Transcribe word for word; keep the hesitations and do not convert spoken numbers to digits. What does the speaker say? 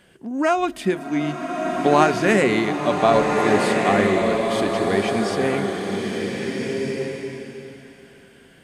relatively blasé about this Iowa situation, saying,